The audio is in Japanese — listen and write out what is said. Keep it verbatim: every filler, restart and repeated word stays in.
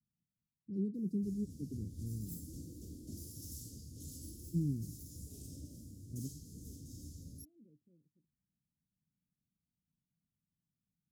まあ、言うても建設だけど、うん。うん。あれ